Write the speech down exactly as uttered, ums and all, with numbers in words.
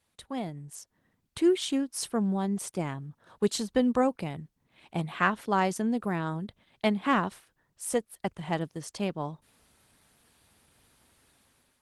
Twins, two shoots from one stem, which has been broken, and half lies in the ground, and half sits at the head of this table.